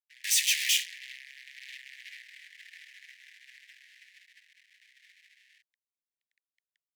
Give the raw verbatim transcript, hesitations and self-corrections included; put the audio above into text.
in this situation.